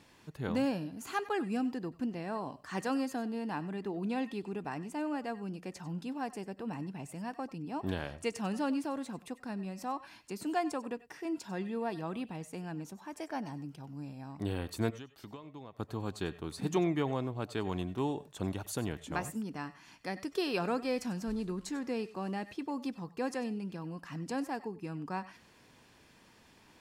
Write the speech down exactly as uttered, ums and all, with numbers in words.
같아요. 네, 산불 위험도 높은데요. 가정에서는 아무래도 온열 기구를 많이 사용하다 보니까 전기 화재가 또 많이 발생하거든요. 네. 이제 전선이 서로 접촉하면서 이제 순간적으로 큰 전류와 열이 발생하면서 화재가 나는 경우예요. 예, 지난주 불광동 아파트 화재, 또 세종병원 화재 원인도 전기 합선이었죠. 맞습니다. 그러니까 특히 여러 개의 전선이 노출돼 있거나 피복이 벗겨져 있는 경우 감전 사고 위험과